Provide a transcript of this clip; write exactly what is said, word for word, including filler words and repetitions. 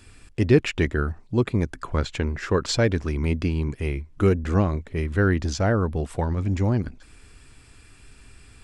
A ditch digger, looking at the question short-sightedly, may deem a good drunk a very desirable form of enjoyment.